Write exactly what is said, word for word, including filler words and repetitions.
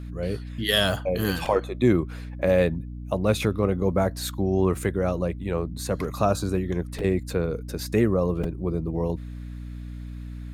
right? Yeah, and yeah. It's hard to do. And unless you're going to go back to school or figure out like, you know, separate classes that you're going to take to to stay relevant within the world,